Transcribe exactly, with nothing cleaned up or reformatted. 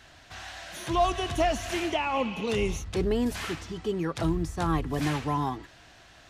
Slow the testing down, please. It means critiquing your own side when they're wrong.